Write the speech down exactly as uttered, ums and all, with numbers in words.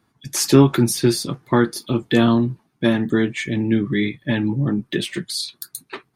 It still consists of parts of Down, Banbridge and Newry and Mourne districts.